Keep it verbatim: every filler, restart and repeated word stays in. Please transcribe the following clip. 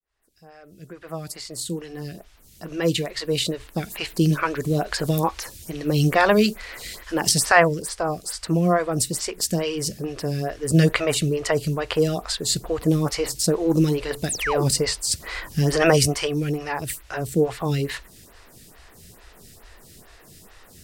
um, a group of artists installing a, a major exhibition of about fifteen hundred works of art in the main gallery, and that's a sale that starts tomorrow, runs for six days, and uh, there's no commission being taken by Key Arts. We're supporting artists, so all the money goes back to the artists. Uh, there's an amazing team running that of uh, four or five